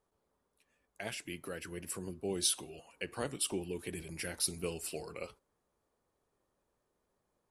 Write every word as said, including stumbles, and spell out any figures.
Ashby graduated from the Boys School, a private school located in Jacksonville, Florida.